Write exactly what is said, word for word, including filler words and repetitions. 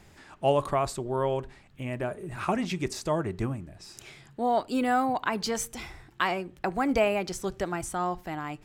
all across the world. And uh, how did you get started doing this? Well, you know, I just, I one day I just looked at myself and I